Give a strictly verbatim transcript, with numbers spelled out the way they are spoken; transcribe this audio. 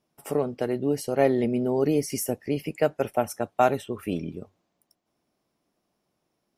Affronta le due sorelle minori e si sacrifica per far scappare suo figlio.